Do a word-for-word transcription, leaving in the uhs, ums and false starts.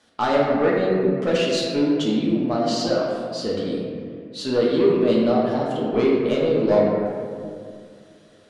I am bringing precious food to you myself, said he, so that you may not have to wait any longer.